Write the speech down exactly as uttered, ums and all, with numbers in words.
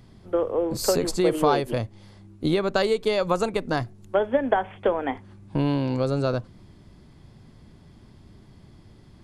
Sixty five है। ये बताइए कि वजन कितना है? वजन दस स्टोन है। हम्म वजन ज़्यादा।